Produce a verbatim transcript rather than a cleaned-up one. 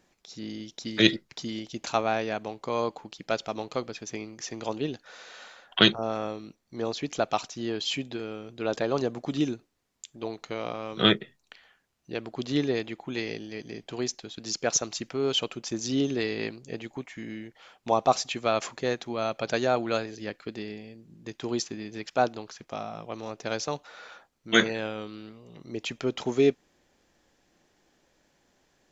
qui, qui, qui, Oui, qui- qui travaillent à Bangkok ou qui passent par Bangkok parce que c'est une, c'est une grande ville. oui, Euh, mais ensuite, la partie euh, sud euh, de la Thaïlande, il y a beaucoup d'îles. Donc, euh, oui, il y a beaucoup d'îles et du coup, les, les- les touristes se dispersent un petit peu sur toutes ces îles. Et, et du coup, tu... Bon, à part si tu vas à Phuket ou à Pattaya, où là, il n'y a que des, des touristes et des expats, donc c'est pas vraiment intéressant. oui. Mais, euh, mais tu peux trouver